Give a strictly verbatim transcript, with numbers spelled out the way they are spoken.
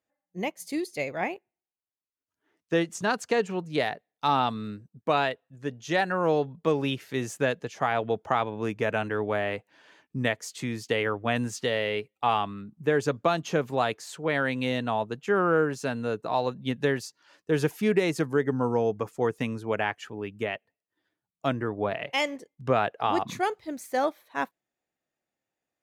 next Tuesday, right? It's not scheduled yet, um, but the general belief is that the trial will probably get underway next Tuesday or Wednesday. Um, there's a bunch of like swearing in all the jurors and the all of you, there's there's a few days of rigmarole before things would actually get underway. And but um, would Trump himself have